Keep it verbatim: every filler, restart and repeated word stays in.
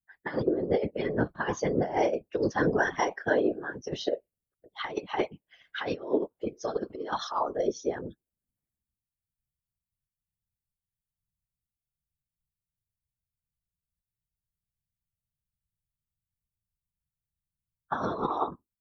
那你们那边的话，现在中餐馆还可以吗？就是还还还有比做的比较好的一些吗？哦，